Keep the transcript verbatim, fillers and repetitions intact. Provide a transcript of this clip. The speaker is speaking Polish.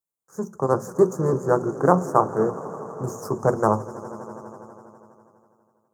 Wszystko na świecie jest jak gra w szachy, mistrzu Pernat.